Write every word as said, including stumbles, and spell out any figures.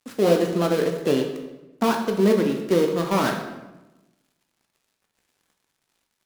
before this mother escaped, thoughts of liberty filled her heart.